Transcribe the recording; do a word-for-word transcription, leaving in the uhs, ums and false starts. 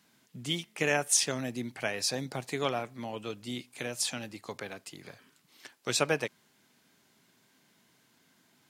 di creazione di impresa, in particolar modo di creazione di cooperative. Voi sapete